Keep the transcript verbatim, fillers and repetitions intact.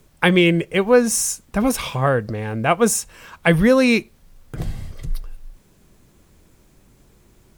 I mean, it was, that was hard, man. That was, I really,